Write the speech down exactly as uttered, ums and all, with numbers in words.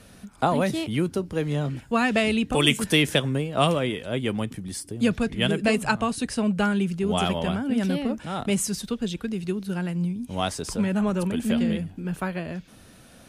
Ah okay. ouais, YouTube Premium. Ouais, ben les pauses, pour l'écouter fermé. Ah ouais, il y a moins de publicité. Il y a pas de publicité. Ben, à part ceux qui sont dans les vidéos ouais, directement, il ouais, ouais. n'y okay. en a pas. Ah. Mais c'est surtout parce que j'écoute des vidéos durant la nuit. Ouais, c'est ça. Mais dans mon dormir, me faire euh,